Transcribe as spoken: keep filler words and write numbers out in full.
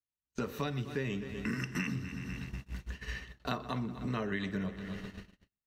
The funny thing, I'm not really gonna